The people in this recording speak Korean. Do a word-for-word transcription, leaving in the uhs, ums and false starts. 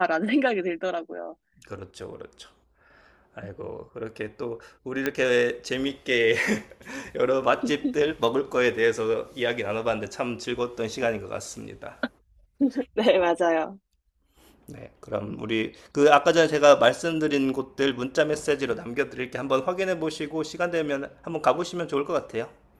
라는 생각이 들더라고요. 그렇죠, 그렇죠. 아이고, 그렇게 또 우리 이렇게 재밌게 여러 맛집들 먹을 거에 대해서 이야기 나눠봤는데 참 즐거웠던 시간인 것 같습니다. 네, 맞아요. 네, 그럼 우리 그 아까 전에 제가 말씀드린 곳들 문자 메시지로 남겨드릴게 한번 확인해 보시고 시간 되면 한번 가보시면 좋을 것 같아요.